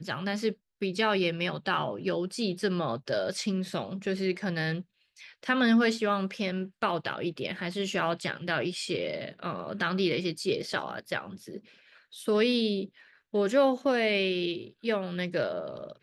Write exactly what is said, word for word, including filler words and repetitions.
张，但是比较也没有到游记这么的轻松，就是可能他们会希望偏报道一点，还是需要讲到一些呃当地的一些介绍啊这样子，所以我就会用那个